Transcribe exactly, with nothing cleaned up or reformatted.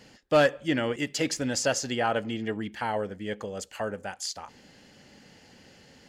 But, you know, it takes the necessity out of needing to repower the vehicle as part of that stop.